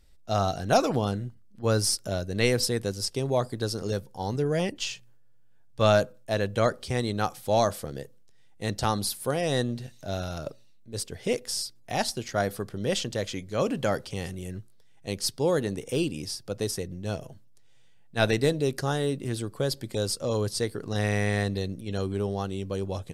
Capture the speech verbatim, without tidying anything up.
Uh, another one was uh, the natives say that the skinwalker doesn't live on the ranch, but at a dark canyon not far from it. And Tom's friend, uh, Mister Hicks, asked the tribe for permission to actually go to Dark Canyon and explore it in the eighties, but they said no. Now, they didn't decline his request because, oh, it's sacred land and, you know, we don't want anybody walking